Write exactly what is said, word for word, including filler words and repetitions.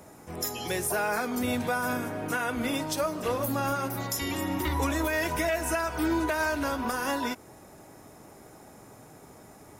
Meza miba na michongoma, uliwekeza muda na mali.